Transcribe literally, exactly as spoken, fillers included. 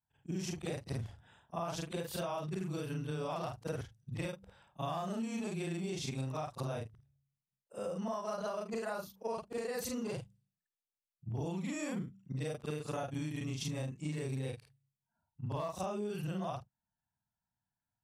Üşüp ketdim. Aşıp ketse al bir gözümdü alattır, dep, anın üyüne gelip eşigin kakkılayıp. Mağa dağı biraz ot beresin mi? Bol kim? Dep kıykırap üydün içinen ilegilek. Baka özünün at.